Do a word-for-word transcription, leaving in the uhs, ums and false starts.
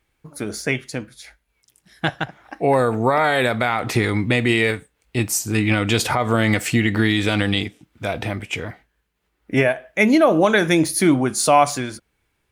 to a safe temperature. Or right about to. Maybe if it's, the, you know, just hovering a few degrees underneath that temperature. Yeah. And, you know, one of the things, too, with sauces,